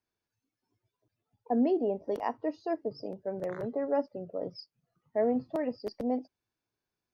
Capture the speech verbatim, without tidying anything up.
Immediately after surfacing from their winter resting place, Hermann's tortoises commence.